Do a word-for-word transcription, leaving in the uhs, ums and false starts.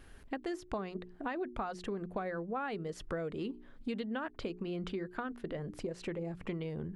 At this point, I would pause to inquire why, Miss Brodie, you did not take me into your confidence yesterday afternoon.